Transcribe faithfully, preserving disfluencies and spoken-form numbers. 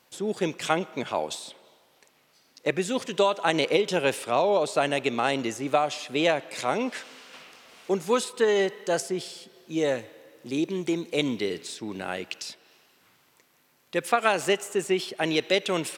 Besuch im Krankenhaus. Er besuchte dort eine ältere Frau aus seiner Gemeinde. Sie war schwer krank und wusste, dass sich ihr Leben dem Ende zuneigt. Der Pfarrer setzte sich an ihr Bett und